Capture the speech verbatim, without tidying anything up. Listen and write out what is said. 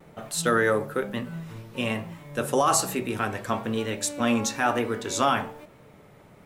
stereo equipment and the philosophy behind the company that explains how they were designed.